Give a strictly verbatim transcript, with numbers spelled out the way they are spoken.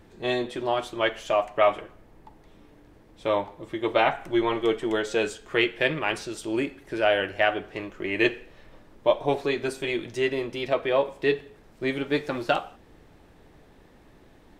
and to launch the Microsoft browser. So if we go back, we want to go to where it says create pin. Mine says delete because I already have a pin created. But hopefully this video did indeed help you out. If it did, leave it a big thumbs up.